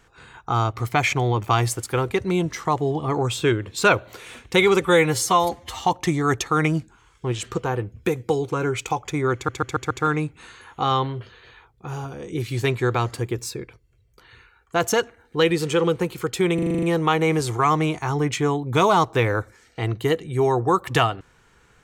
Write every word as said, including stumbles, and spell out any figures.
uh, professional advice that's going to get me in trouble or sued. So take it with a grain of salt. Talk to your attorney. Let me just put that in big bold letters. Talk to your attorney um, uh, if you think you're about to get sued. That's it. Ladies and gentlemen, thank you for tuning in. My name is Rami Alijil. Go out there and get your work done.